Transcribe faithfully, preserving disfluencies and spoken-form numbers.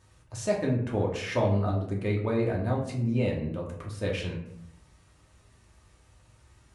A second torch shone under the gateway, announcing the end of the procession.